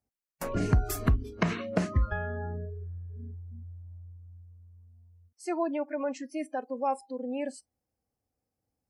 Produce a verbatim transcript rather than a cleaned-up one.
Сьогодні у Кременчуці стартував турнір